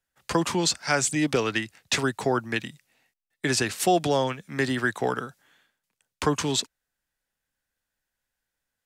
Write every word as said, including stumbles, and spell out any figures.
Pro Tools has the ability to record MIDI. It is a full-blown MIDI recorder. Pro Tools